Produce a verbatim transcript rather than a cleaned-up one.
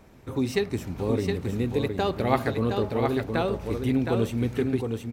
Judicial, que es un poder independiente del Estado, trabaja con otro poder del Estado, que tiene un conocimiento